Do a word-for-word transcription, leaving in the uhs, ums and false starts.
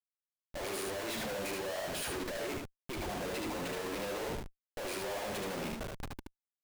Els usuaris poden jugar en solitari i competir contra l'ordinador o jugar contra un amic.